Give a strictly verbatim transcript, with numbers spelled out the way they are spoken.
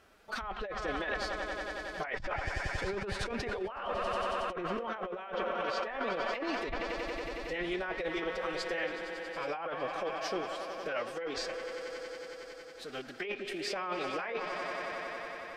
complex than medicine by itself. It's going to take a while. But if you don't have a logical understanding of anything, then you're not going to be able to understand a lot of occult truths that are very simple. So the debate between sound and light